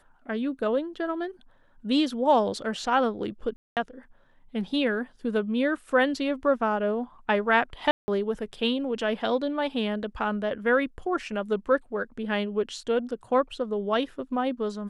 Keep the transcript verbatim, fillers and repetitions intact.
Are you going, gentlemen? These walls are solidly put together, and here, through the mere frenzy of bravado, I rapped heavily with a cane which I held in my hand upon that very portion of the brickwork behind which stood the corpse of the wife of my bosom.